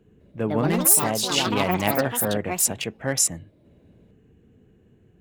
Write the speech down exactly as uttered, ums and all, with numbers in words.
The woman said she had never heard of such a person.